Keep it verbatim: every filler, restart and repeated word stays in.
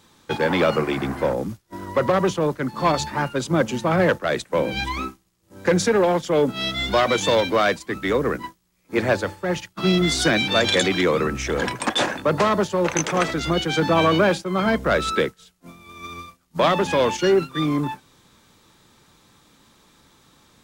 as any other leading foam, but Barbasol can cost half as much as the higher-priced foams. Consider also Barbasol Glide Stick Deodorant. It has a fresh, clean scent like any deodorant should, but Barbasol can cost as much as a dollar less than the high-priced sticks. Barbasol Shave Cream